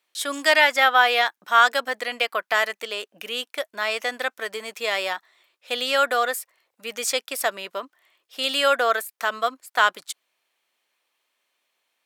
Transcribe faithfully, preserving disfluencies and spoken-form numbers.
ശുംഗരാജാവായ ഭാഗഭദ്രന്റെ കൊട്ടാരത്തിലെ Greek നയതന്ത്രപ്രതിനിധിയായ Heliodorus വിദിശയ്ക്ക് സമീപം Heliodorus സ്തംഭം സ്ഥാപിച്ചു.